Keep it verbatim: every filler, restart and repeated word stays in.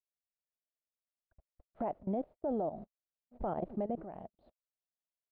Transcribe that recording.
Prednisolone five milligrams.